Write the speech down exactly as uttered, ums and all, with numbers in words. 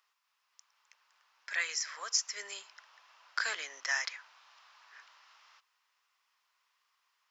Производственный календарь.